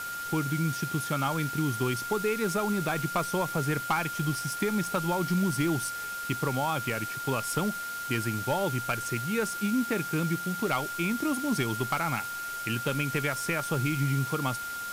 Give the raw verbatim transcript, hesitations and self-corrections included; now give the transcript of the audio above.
Acordo institucional entre os dois poderes, a unidade passou a fazer parte do Sistema Estadual de Museus, que promove a articulação, desenvolve parcerias e intercâmbio cultural entre os museus do Paraná. Ele também teve acesso à rede de informação